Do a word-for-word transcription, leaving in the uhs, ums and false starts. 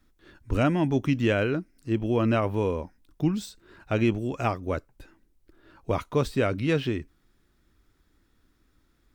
Bremañ bokidial, ebro an arvor koulz hag ebro argoat. War kostiar giaje.